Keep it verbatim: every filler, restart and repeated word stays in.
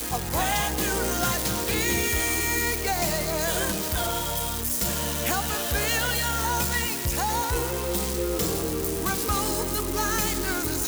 A brand new life for me, yeah. Help me feel your loving touch. Remove the blinders